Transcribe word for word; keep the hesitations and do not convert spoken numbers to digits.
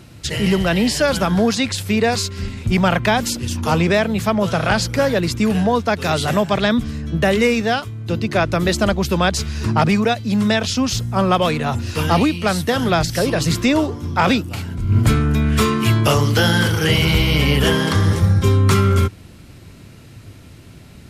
I llonganisses de músics, fires i mercats. A l'hivern hi fa molta rasca i a l'estiu molta calda. No parlem de Lleida, tot i que també estan acostumats a viure immersos en la boira. Avui plantem les cadires d'estiu a Vic. I pel darrere